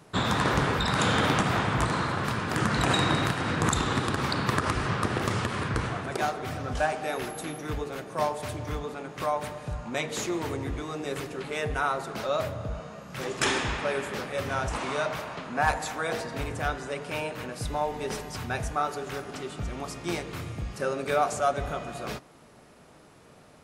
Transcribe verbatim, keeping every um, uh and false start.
My guys will be coming back down with two dribbles and a cross, two dribbles and a cross. Make sure when you're doing this that your head and eyes are up. Okay, so the players for their head and eyes to be up. Max reps as many times as they can in a small distance. Maximize those repetitions. And once again, tell them to go outside their comfort zone.